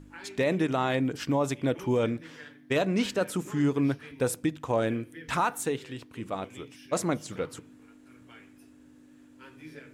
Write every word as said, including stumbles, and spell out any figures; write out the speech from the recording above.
Dandelion-Schnorr-Signaturen werden nicht dazu führen, dass Bitcoin tatsächlich privat wird. Was meinst du dazu?